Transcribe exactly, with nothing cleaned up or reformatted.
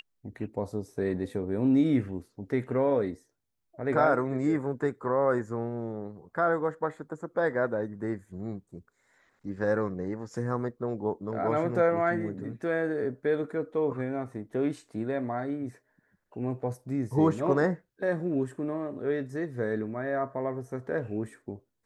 O que possa ser, deixa eu ver, um Nivus, um T-Cross, tá ligado? Cara, um Nivo, um T-Cross, um. Cara, eu gosto bastante dessa pegada aí de D vinte e Veronei. Você realmente não, go... não gosta, Caramba, não então é curte mais, muito, né? então é, pelo que eu tô vendo, assim, teu estilo é mais, como eu posso dizer, Rústico, não né? é rústico, não, eu ia dizer velho, mas a palavra certa é rústico.